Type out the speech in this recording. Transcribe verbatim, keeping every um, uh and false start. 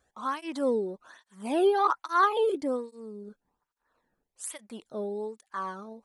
"Idle! They are idle!" said the Old Owl.